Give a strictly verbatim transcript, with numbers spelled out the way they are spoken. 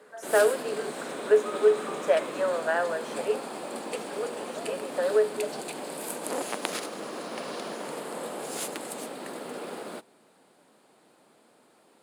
سعودي باش تقول تسعمية وأربعة وعشرين باش تقول تشتري تغيوان ثلاثة.